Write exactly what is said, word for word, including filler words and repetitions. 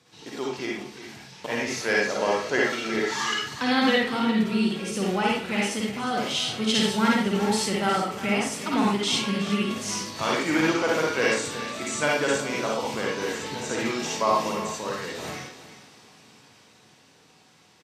It took him and his friends about thirty years. Another common breed is the white crested polish, which is one of the most developed crests among the chicken breeds. Uh, if you will look at the crest, it's not just made up of feathers, it has a huge bump on its forehead.